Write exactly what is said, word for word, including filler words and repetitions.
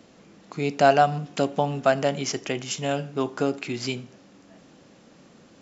Kuih Talam Tepong Pandan is a traditional local cuisine